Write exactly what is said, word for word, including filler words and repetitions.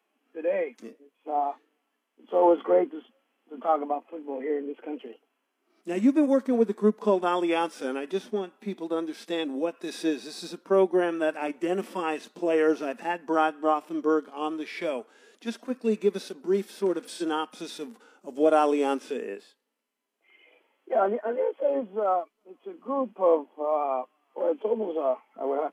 today. Yeah. It's uh, it's always great to to talk about football here in this country. Now, you've been working with a group called Alianza, and I just want people to understand what this is. This is a program that identifies players. I've had Brad Rothenberg on the show. Just quickly give us a brief sort of synopsis of, of what Alianza is. Yeah, Alianza is uh, it's a group of, uh, or it's almost a, I would have